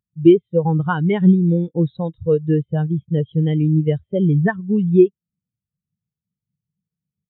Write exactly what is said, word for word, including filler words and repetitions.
B se rendra à Merlimont, au centre de service national universel Les Argousiers.